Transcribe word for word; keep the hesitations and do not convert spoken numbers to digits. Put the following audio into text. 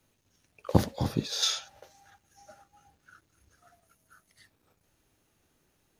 of office.